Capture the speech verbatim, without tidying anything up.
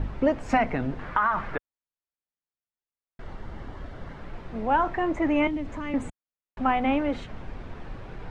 split second after. Welcome to the end of time. My name is